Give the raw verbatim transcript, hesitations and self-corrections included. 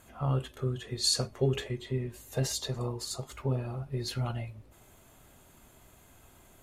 Output is supported if Festival software is running.